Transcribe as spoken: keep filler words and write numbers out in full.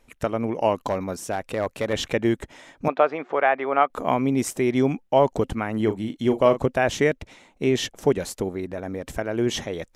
talanul alkalmazzák-e a kereskedők, mondta az Inforádiónak a minisztérium alkotmányjogi jogalkotásért és fogyasztóvédelemért felelős helyettese.